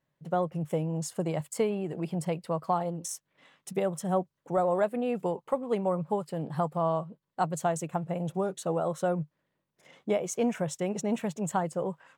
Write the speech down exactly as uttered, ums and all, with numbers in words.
developing things for the F T that we can take to our clients to be able to help grow our revenue, but probably more important, help our advertising campaigns work so well. So yeah, it's interesting. It's an interesting title,